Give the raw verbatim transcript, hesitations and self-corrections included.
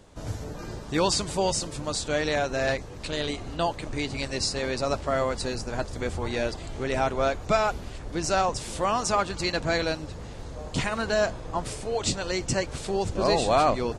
The awesome foursome from Australia, they're clearly not competing in this series. Other priorities, they've had three or four years, really hard work. But results, France, Argentina, Poland, Canada, unfortunately, take fourth position. Oh, wow. For your